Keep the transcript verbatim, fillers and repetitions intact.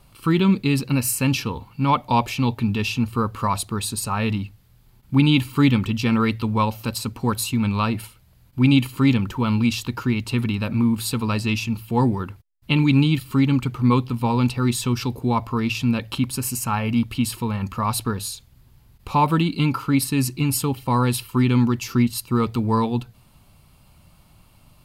Freedom is an essential, not optional condition for a prosperous society. We need freedom to generate the wealth that supports human life. We need freedom to unleash the creativity that moves civilization forward. And we need freedom to promote the voluntary social cooperation that keeps a society peaceful and prosperous. Poverty increases insofar as freedom retreats throughout the world.